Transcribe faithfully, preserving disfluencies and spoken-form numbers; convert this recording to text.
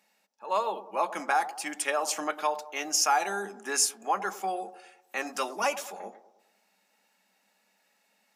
Hello, welcome back to Tales from Occult Insider. This wonderful and delightful